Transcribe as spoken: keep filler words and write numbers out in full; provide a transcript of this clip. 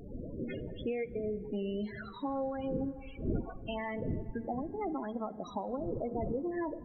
Here is the hallway, and the only thing I don't like about the hallway is I didn't have